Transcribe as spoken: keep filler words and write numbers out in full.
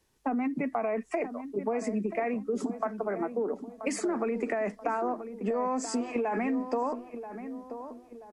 para el feto y puede significar incluso un parto prematuro. Es una política de Estado. Yo sí lamento